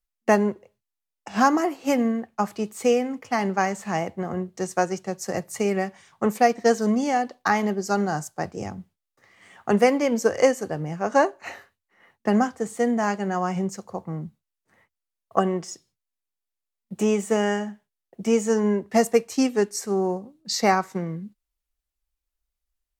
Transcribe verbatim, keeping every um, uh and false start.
dann hör mal hin auf die zehn kleinen Weisheiten und das, was ich dazu erzähle. Und vielleicht resoniert eine besonders bei dir. Und wenn dem so ist oder mehrere, dann macht es Sinn, da genauer hinzugucken. Und diese, diese Perspektive zu schärfen.